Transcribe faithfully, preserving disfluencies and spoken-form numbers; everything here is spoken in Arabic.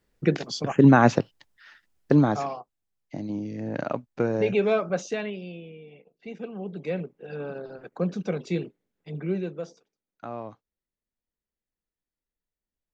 جدا الصراحه. فيلم عسل، فيلم عسل اه يعني. اب. نيجي بقى بس يعني، في فيلم برضه جامد آه كوينتين تارانتينو، انجريدد باسترد. اه